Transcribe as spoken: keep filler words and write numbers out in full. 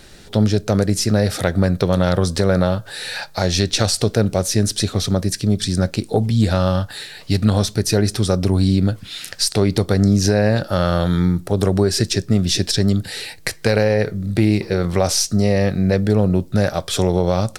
v tom, že ta medicína je fragmentovaná, rozdělená a že často ten pacient s psychosomatickými příznaky obíhá jednoho specialistu za druhým, stojí to peníze a podrobuje se četným vyšetřením, které by vlastně nebylo nutné absolvovat,